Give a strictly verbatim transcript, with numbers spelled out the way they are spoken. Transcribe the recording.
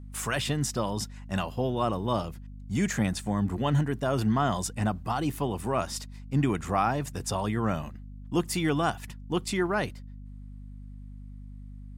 fresh installs, and a whole lot of love, you transformed one hundred thousand miles and a body full of rust into a drive that's all your own. Look to your left. Look to your right.